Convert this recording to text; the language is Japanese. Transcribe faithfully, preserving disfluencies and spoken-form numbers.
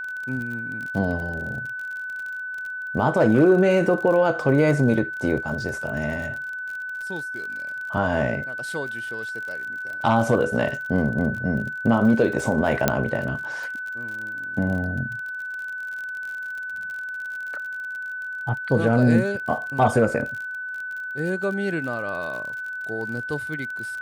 うんうんうん。うん。まあ、あとは有名どころはとりあえず見るっていう感じですかね。そうっすよね。はい。なんか賞受賞してたりみたいな。ああ、そうですね。うんうんうん。まあ見といて損ないかなみたいな。うん。うん。あとジャンル、あ、あ、すいません。映画見るならこうネットフリックス